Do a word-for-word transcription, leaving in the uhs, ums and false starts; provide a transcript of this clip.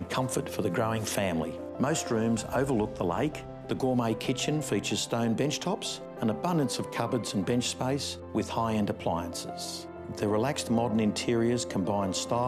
comfort for the growing family. Most rooms overlook the lake. The gourmet kitchen features stone benchtops, an abundance of cupboards and bench space with high-end appliances. The relaxed modern interiors combine style